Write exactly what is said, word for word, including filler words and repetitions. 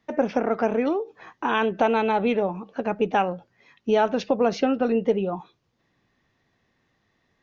per ferrocarril a Antananarivo, la capital, i a altres poblacions de l'interior.